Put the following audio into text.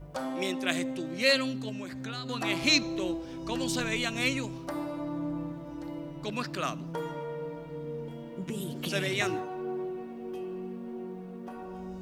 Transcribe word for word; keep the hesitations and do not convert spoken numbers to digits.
mientras estuvieron como esclavos en Egipto, ¿cómo se veían ellos? Como esclavos. Se veían